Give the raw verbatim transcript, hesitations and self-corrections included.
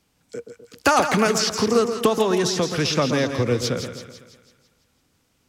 Tak, skrótowo jest określane jako rezerwy.